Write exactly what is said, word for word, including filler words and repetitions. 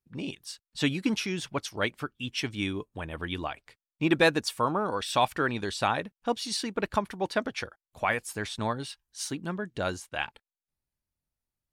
needs, so you can choose what's right for each of you whenever you like. Need a bed that's firmer or softer on either side? Helps you sleep at a comfortable temperature. Quiets their snores? Sleep Number does that.